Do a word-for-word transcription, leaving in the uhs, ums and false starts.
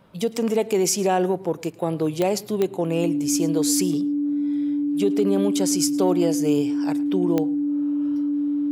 Yo tendría que decir algo porque cuando ya estuve con él diciendo sí, yo tenía muchas historias de Arturo